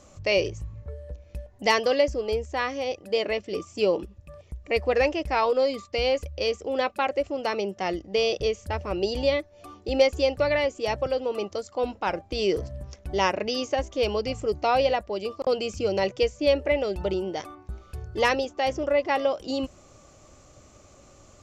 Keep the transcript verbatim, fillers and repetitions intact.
ustedes, dándoles un mensaje de reflexión. Recuerden que cada uno de ustedes es una parte fundamental de esta familia y me siento agradecida por los momentos compartidos, las risas que hemos disfrutado y el apoyo incondicional que siempre nos brinda. La amistad es un regalo importante.